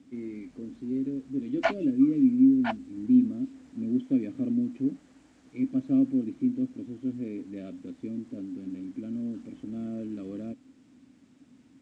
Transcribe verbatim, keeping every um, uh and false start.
Eh, considero, bueno, yo toda la vida he vivido en, en Lima, me gusta viajar mucho, he pasado por distintos procesos de, de adaptación, tanto en el plano personal, laboral,